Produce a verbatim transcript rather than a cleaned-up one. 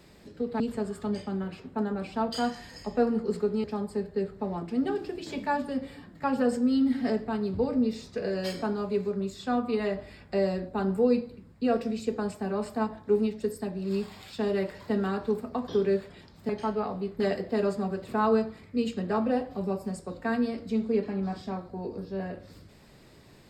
Tutaj ze strony pana, pana marszałka o pełnych uzgodnieniach tych połączeń. No oczywiście każdy, każda z gmin, pani burmistrz, panowie burmistrzowie, pan wójt i oczywiście pan starosta również przedstawili szereg tematów, o których te, te, te rozmowy trwały. Mieliśmy dobre, owocne spotkanie. Dziękuję panie marszałku, że